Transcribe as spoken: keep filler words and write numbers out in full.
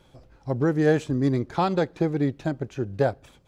abbreviation meaning conductivity temperature depth.